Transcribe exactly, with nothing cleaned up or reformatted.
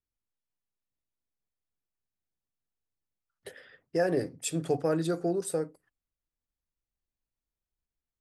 Yani şimdi toparlayacak olursak